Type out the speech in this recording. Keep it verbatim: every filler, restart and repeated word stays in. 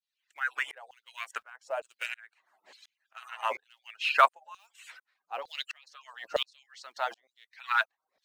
my lead, I want to go off the backside of the bag. Um, and I want to shuffle off. I don't want to cross over. You cross over, sometimes you can get caught